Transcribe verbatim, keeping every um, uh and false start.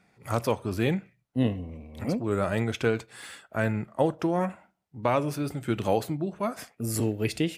Hat es auch gesehen. Mhm. Das wurde da eingestellt. Ein Outdoor-Basiswissen für draußen Buch war's? So, richtig.